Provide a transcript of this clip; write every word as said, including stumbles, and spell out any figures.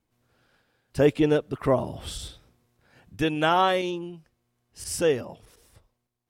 taking up the cross, denying self,